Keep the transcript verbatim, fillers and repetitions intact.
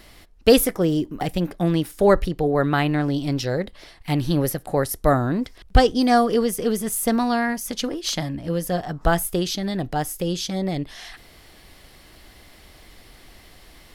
Basically, I think only four people were minorly injured, and he was, of course, burned. But, you know, it was it was a similar situation. It was a, a bus station and a bus station, and